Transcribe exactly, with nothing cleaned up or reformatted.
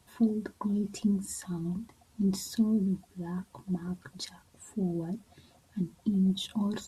full grating sound and saw the black mark jerk forward an inch or